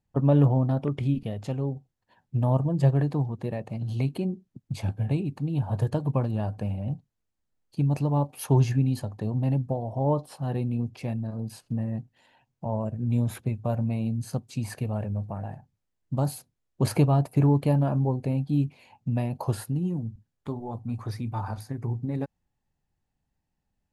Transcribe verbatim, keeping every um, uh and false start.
Normal होना तो ठीक है चलो, नॉर्मल झगड़े तो होते रहते हैं, लेकिन झगड़े इतनी हद तक बढ़ जाते हैं कि मतलब आप सोच भी नहीं सकते हो। मैंने बहुत सारे न्यूज़ चैनल्स में और न्यूज़पेपर में इन सब चीज़ के बारे में पढ़ा है। बस उसके बाद फिर वो क्या नाम बोलते हैं कि मैं खुश नहीं हूँ, तो वो अपनी खुशी बाहर से ढूंढने लग।